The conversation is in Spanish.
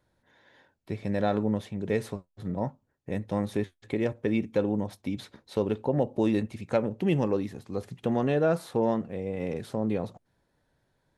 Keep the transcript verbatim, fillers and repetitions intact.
te genera algunos ingresos, ¿no? Entonces, quería pedirte algunos tips sobre cómo puedo identificar. Tú mismo lo dices, las criptomonedas son, eh, son, digamos,